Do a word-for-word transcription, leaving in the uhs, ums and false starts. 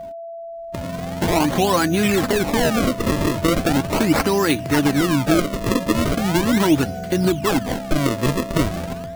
Encore on New Year's Day seven. True story, David Livingstone. William Hogan in the boat.